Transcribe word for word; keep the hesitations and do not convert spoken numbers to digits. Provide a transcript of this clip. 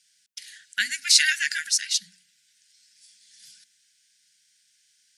I think we should have that conversation.